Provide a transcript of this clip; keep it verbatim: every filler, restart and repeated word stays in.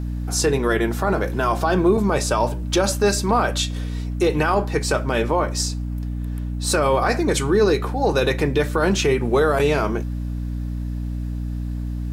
sitting right in front of it. Now, if I move myself just this much, it now picks up my voice. So I think it's really cool that it can differentiate where I am.